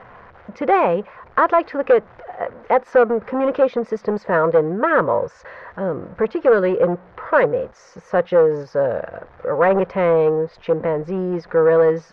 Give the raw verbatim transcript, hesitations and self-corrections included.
Today, I'd like to look at, uh, at some communication systems found in mammals, um, particularly in primates, such as uh, orangutans, chimpanzees, gorillas,